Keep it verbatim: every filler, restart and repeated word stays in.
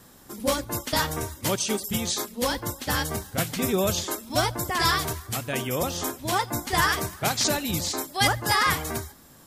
Вот так. Ночью спишь. Вот так. Как берешь. Вот так. А даешь. Вот так. Как шалишь. Вот так.